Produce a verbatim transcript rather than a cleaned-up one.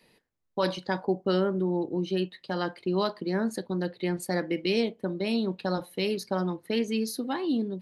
Pode estar culpando o jeito que ela criou a criança, quando a criança era bebê também, o que ela fez, o que ela não fez, e isso vai indo.